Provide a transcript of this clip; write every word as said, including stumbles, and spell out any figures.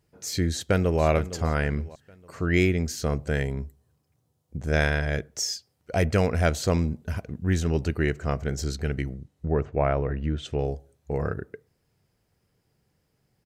to spend a lot of time creating something that I don't have some reasonable degree of confidence is going to be worthwhile or useful or